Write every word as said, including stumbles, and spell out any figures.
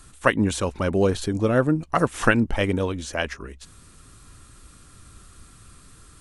frighten yourself, my boy, said Glenarvan. Our friend Paganel exaggerates.